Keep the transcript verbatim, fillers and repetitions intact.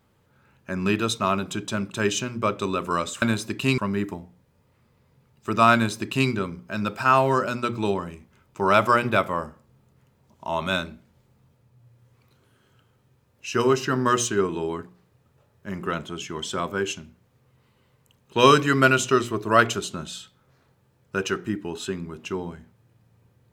And lead us not into temptation, but deliver us. Thine is the kingdom from evil. For thine is the kingdom, and the power, and the glory, forever and ever. Amen. Show us your mercy, O Lord, and grant us your salvation. Clothe your ministers with righteousness. Let your people sing with joy.